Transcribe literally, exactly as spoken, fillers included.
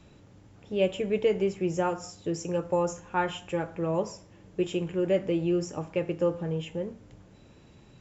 He attributed these results to Singapore's harsh drug laws which included the use of capital punishment